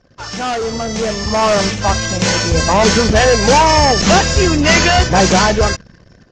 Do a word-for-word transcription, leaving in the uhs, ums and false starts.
No, you must be a moron fucking idiot. I'm just saying, whoa! Fuck you, nigga! My God, you